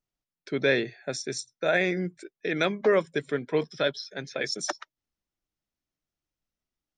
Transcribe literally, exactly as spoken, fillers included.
today has designed a number of different prototypes and sizes.